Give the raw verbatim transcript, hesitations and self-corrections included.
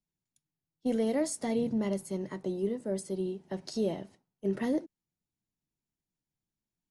He later studied medicine at the University of Kiev in present